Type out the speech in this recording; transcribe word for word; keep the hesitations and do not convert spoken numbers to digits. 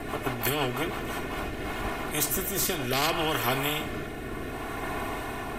उद्योग स्थिति से लाभ और हानि